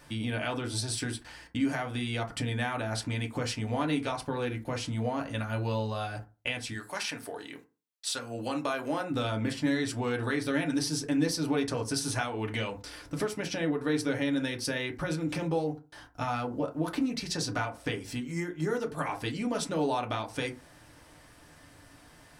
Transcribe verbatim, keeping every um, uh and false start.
you know, elders and sisters, you have the opportunity now to ask me any question you want, any gospel-related question you want, and I will uh, answer your question for you. So one by one, the missionaries would raise their hand, and this is and this is what he told us. This is how it would go. The first missionary would raise their hand, and they'd say, President Kimball, uh, what what can you teach us about faith? You're, you're the prophet. You must know a lot about faith.